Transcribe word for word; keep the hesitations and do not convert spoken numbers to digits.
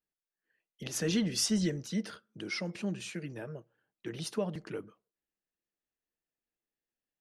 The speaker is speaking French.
Il s'agit du sixième titre de champion du Suriname de l'histoire du club.